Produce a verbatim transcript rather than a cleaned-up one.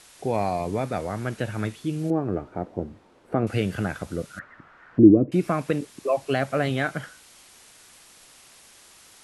กว่าว่าแบบว่ามันจะทำให้พี่ง่วงเหรอครับผมฟังเพลงขณะขับรถอะหรือว่าพี่ฟังเป็นล็อกแรปอะไรเงี้ย